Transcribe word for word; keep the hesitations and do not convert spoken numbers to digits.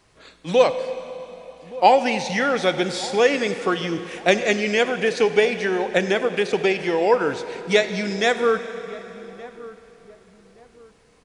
Look, all these years I've been slaving for you, and, and you never disobeyed your and never disobeyed your orders. Yet you never